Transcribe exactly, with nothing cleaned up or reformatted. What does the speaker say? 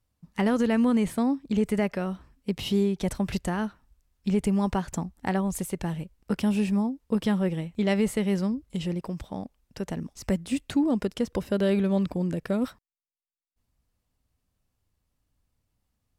À l'heure de l'amour naissant, il était d'accord. Et puis, quatre ans plus tard, il était moins partant. Alors on s'est séparés. Aucun jugement, aucun regret. Il avait ses raisons et je les comprends totalement. C'est pas du tout un podcast pour faire des règlements de compte, d'accord ?